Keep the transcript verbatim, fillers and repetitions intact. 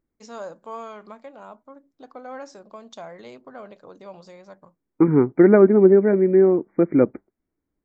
Eso por más que nada por la colaboración con Charlie y por la única última música que sacó. Ajá, pero la última música para mí medio fue flop.